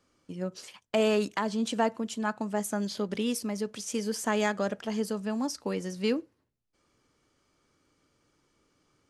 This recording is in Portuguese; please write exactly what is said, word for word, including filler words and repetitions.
Entendeu? É, a gente vai continuar conversando sobre isso, mas eu preciso sair agora para resolver umas coisas, viu?